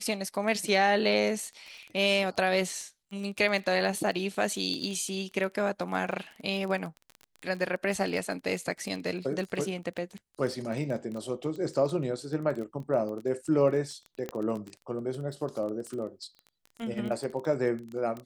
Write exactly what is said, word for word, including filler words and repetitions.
acciones comerciales, eh, otra vez un incremento de las tarifas y, y sí creo que va a tomar, eh, bueno, grandes represalias ante esta acción del, Pues, del pues, presidente Petro. pues imagínate, nosotros, Estados Unidos es el mayor comprador de flores de Colombia. Colombia es un exportador de flores. En Ujú. las épocas de la